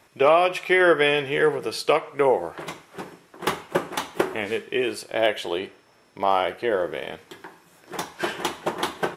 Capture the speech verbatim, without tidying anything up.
Dodge Caravan here with a stuck door. And it is actually my Caravan.